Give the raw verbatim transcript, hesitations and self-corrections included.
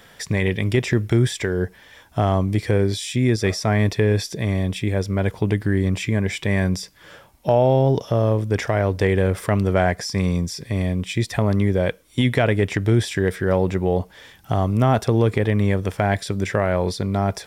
vaccinated and get your booster um, because she is a scientist and she has a medical degree and she understands all of the trial data from the vaccines. And she's telling you that you got to get your booster if you're eligible, um, not to look at any of the facts of the trials and not